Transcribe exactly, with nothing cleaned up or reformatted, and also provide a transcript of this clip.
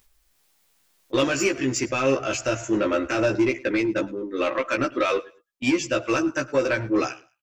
La masia principal està fonamentada directament damunt la roca natural i és de planta quadrangular.